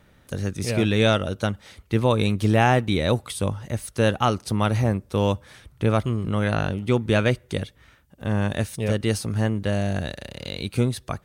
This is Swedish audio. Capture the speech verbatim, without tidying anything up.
att vi skulle yeah. göra, utan det var ju en glädje också efter allt som hade hänt, och det har varit mm. några jobbiga veckor eh, efter yeah. det som hände i Kungsbacka.